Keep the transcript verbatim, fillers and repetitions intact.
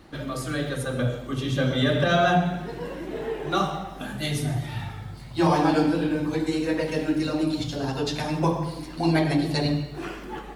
A szüleik eszembe, úgyis semmi értelme. Na, nézd meg! Jaj, nagyon örülünk, hogy végre bekerültél a mi kis családocskánkba. Mondd meg neki, Feri.